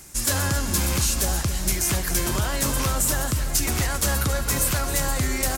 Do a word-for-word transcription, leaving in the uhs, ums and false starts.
Закрываю глаза, тебя такой представляю я.